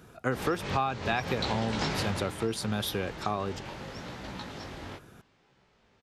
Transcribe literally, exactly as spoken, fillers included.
Our first pod back at home since our first semester at college.